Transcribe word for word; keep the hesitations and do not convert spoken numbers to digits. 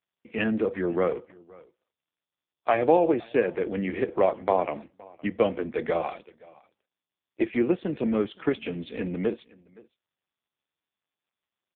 the end of your rope. I have always said that when you hit rock bottom, you bump into God. If you listen to most Christians in the midst